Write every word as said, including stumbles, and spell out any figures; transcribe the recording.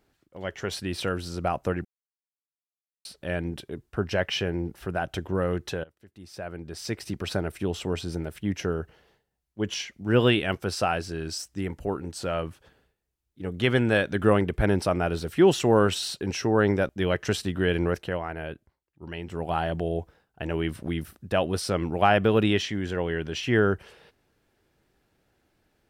electricity serves as about thirty percent, and projection for that to grow to fifty-seven to sixty percent of fuel sources in the future, which really emphasizes the importance of, you know, given the, the growing dependence on that as a fuel source, ensuring that the electricity grid in North Carolina remains reliable. I know we've we've dealt with some reliability issues earlier this year.